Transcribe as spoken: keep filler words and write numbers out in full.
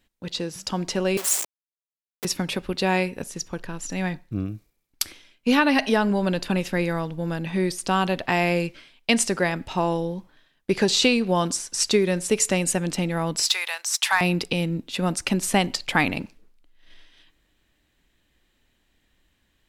which is Tom Tilley's. He's from Triple J. That's his podcast anyway. Mm. He had a young woman, a twenty-three-year-old woman, who started a Instagram poll because she wants students, sixteen, seventeen-year-old students trained in, she wants consent training.